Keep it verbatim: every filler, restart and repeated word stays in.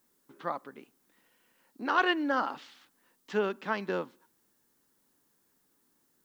property. Not enough to kind of